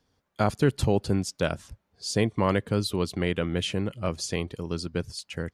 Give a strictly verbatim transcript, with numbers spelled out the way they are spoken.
After Tolton's death, Saint Monica's was made a mission of Saint Elizabeth's Church.